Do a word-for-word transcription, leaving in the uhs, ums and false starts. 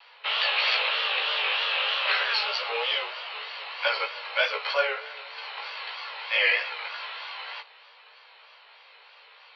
On you as a as a player, and